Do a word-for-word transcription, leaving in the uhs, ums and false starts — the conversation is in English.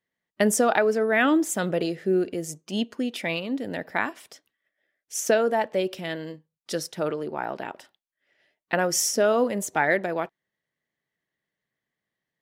And so I was around somebody who is deeply trained in their craft so that they can just totally wild out. And I was so inspired by watching.